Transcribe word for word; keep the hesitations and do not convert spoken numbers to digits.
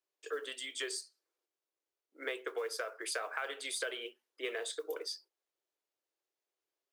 or did you just make the voice up yourself? How did you study the Agnieszka voice?